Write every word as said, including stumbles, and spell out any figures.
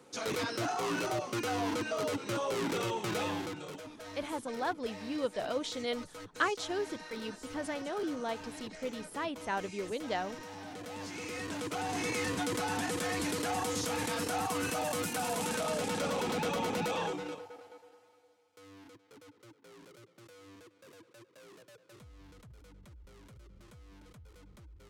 It has a lovely view of the ocean, and I chose it for you because I know you like to see pretty sights out of your window.